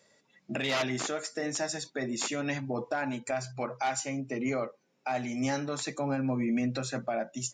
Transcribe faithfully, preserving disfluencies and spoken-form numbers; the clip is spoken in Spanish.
Realizó extensas expediciones botánicas por Asia interior, alineándose con el movimiento separatista.